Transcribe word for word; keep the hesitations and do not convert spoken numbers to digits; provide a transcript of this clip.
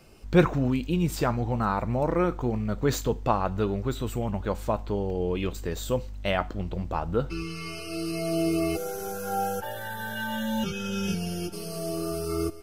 Per cui iniziamo con Armor, con questo pad, con questo suono che ho fatto io stesso, è appunto un pad.